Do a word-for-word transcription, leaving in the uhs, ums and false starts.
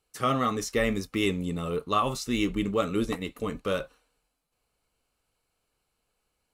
turn around this game as being, you know, like obviously we weren't losing at any point, but